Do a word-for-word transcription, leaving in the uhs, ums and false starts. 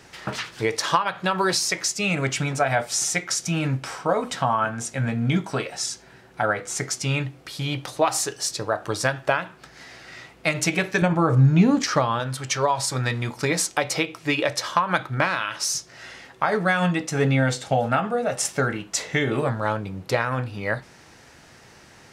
The atomic number is sixteen, which means I have sixteen protons in the nucleus. I write sixteen p pluses to represent that. And to get the number of neutrons, which are also in the nucleus, I take the atomic mass, I round it to the nearest whole number, that's thirty-two, I'm rounding down here.